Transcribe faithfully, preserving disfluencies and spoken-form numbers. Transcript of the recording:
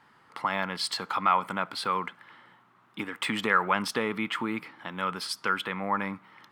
plan is to come out with an episode either Tuesday or Wednesday of each week. I know this is Thursday morning.